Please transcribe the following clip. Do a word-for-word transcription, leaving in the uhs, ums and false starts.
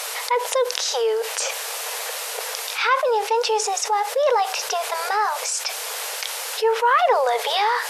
That's so cute. Having adventures is what we like to do the most. You're right, Olivia.